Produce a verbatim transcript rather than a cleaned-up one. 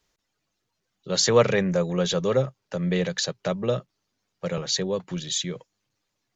La seua renda golejadora també era acceptable per a la seua posició.